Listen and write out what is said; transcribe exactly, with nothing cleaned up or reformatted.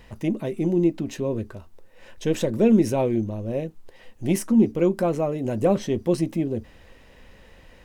a tým aj imunitu človeka. Čo je však veľmi zaujímavé, výskumy preukázali na ďalšie pozitívne